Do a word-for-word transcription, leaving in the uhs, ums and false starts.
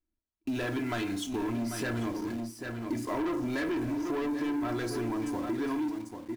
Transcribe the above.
eleven minus four, only seven of them. If out of eleven, four of them are less than one forty, then only